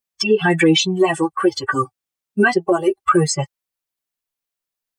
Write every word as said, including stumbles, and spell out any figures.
Dehydration level critical. Metabolic process.